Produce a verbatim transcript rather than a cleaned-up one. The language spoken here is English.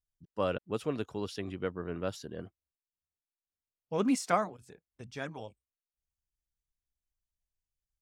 But what's one of the coolest things you've ever invested in? Well, let me start with it, the general